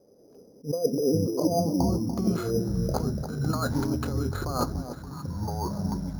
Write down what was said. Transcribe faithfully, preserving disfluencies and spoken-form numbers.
But in Congo, this could not be very far.